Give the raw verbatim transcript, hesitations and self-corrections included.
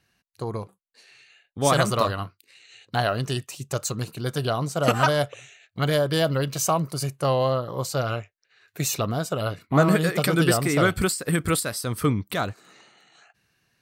då och då. Vad senaste dagarna. Nej, jag har inte hittat så mycket, lite grann sådär. Men, det, men det, det är ändå intressant att sitta och, och så här, pyssla med sådär. Man men hur, kan du beskriva hur, proce- hur processen funkar?